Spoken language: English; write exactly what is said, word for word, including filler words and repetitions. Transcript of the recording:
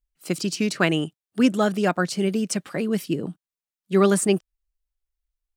five two two zero. We'd love the opportunity to pray with you. You're listening